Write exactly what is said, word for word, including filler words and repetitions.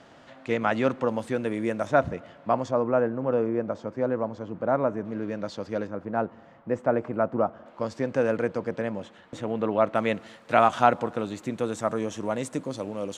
que mayor promoción de viviendas hace. Vamos a doblar el número de viviendas sociales, vamos a superar las diez mil viviendas sociales al final de esta legislatura, consciente del reto que tenemos. En segundo lugar, también trabajar porque los distintos desarrollos urbanísticos, algunos de los